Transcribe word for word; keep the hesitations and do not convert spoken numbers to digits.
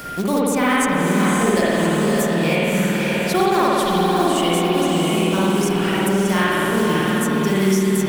能够加强脑部的连接。说到重复学习为什么可以帮助小孩增加脑部连接这件事情，